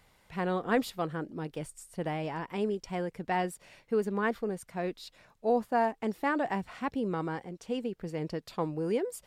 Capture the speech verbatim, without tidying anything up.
panel. I'm Siobhan Hunt. My guests today are Amy Taylor-Kabbaz, who is a mindfulness coach, author and founder of Happy Mama, and T V presenter Tom Williams.